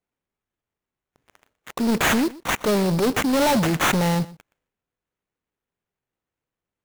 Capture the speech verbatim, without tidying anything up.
Включи что-нибудь мелодичное.